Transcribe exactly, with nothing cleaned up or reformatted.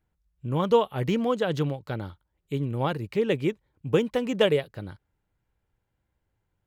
ᱱᱚᱶᱟ ᱫᱚ ᱟᱹᱰᱤ ᱢᱚᱸᱡᱽ ᱟᱸᱡᱚᱢᱚᱜ ᱠᱟᱱᱟ ! ᱤᱧ ᱱᱚᱶᱟ ᱨᱤᱠᱟᱹᱭ ᱞᱟᱹᱜᱤᱫ ᱵᱟᱹᱧ ᱛᱟᱺᱜᱤ ᱫᱟᱲᱮᱭᱟᱜ ᱠᱟᱱᱟ ᱾